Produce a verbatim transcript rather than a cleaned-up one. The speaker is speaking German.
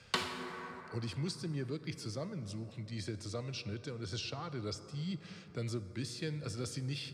Und ich musste mir wirklich zusammensuchen, diese Zusammenschnitte. Und es ist schade, dass die dann so ein bisschen, also dass sie nicht